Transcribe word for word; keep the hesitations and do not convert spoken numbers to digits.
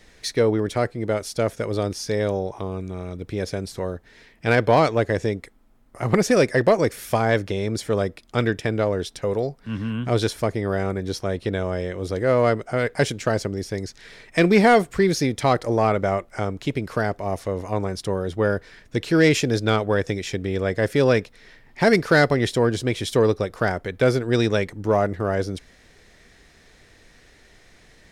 Weeks ago, we were talking about stuff that was on sale on uh, the P S N store, and I bought like I think I want to say like I bought like five games for like under ten dollars total. Mm-hmm. I was just fucking around and just like you know I was like oh I, I should try some of these things. And we have previously talked a lot about um, keeping crap off of online stores where the curation is not where I think it should be. Like I feel like having crap on your store just makes your store look like crap. It doesn't really like broaden horizons.